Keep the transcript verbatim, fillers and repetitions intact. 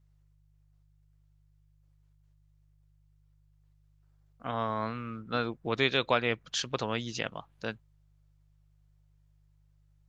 嗯，那我对这个观点持不同的意见吧。但